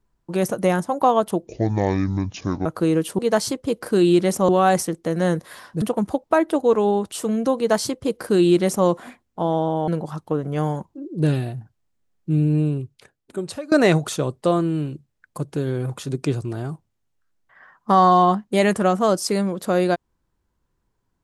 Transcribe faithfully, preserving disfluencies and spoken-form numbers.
거기에 대한 성과가 좋고 거나 아니면 제가 그 일을 조기다시피 그 일에서 좋아했을 때는 조금 폭발적으로 중독이다시피 그 일에서 어, 하는 것 같거든요. 네. 음, 그럼 최근에 혹시 어떤 것들 혹시 느끼셨나요? 어, 예를 들어서 지금 저희가